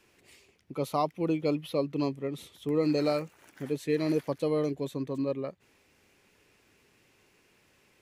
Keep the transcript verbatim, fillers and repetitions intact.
ఇంకా సాపు పొడి కలిపి చల్లుతున్నాం ఫ్రెండ్స్. చూడండి ఎలా అంటే చేను అనేది పచ్చబడడం కోసం తొందరలో.